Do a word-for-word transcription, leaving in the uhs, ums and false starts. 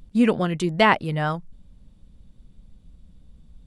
You don't want to do that, you know.